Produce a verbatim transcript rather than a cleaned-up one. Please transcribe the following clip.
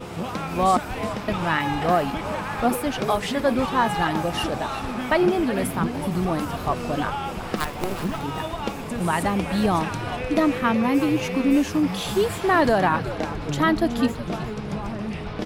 وای رنگایی، راستش عاشق دو تا از رنگاش شدم ولی نمیدونستم کدومو انتخاب کنم. هر دو رو دیدم. اومدم بیام دیدم همرنگ هیچ کدومشون کیف ندارن. چند تا کیف بود.